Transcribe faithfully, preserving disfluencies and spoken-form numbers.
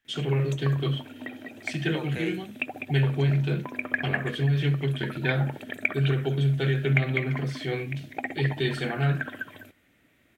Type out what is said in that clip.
soportando textos. Si te lo okay. confirma, me lo cuentas para la próxima sesión, puesto que ya dentro de poco se estaría terminando nuestra sesión este, semanal.